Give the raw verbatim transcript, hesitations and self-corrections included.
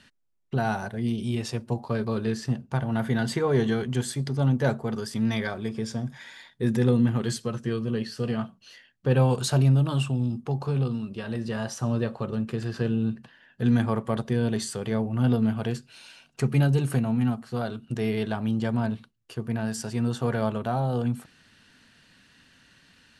Claro, y, y ese poco de goles eh, para una final, sí, obvio, yo, yo estoy totalmente de acuerdo, es innegable que ese es de los mejores partidos de la historia. Pero saliéndonos un poco de los mundiales, ya estamos de acuerdo en que ese es el, el mejor partido de la historia, uno de los mejores. ¿Qué opinas del fenómeno actual de Lamine Yamal? ¿Qué opinas? ¿Está siendo sobrevalorado?